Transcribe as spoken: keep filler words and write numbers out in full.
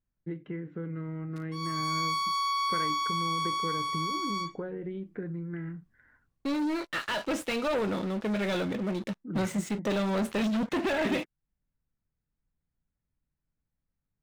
Y que eso no, no hay nada por ahí como decorativo, ni un cuadrito, ni nada. Ujú. Ah, ah, pues tengo uno, uno que me regaló mi hermanita. No sé si te lo mostré, no te lo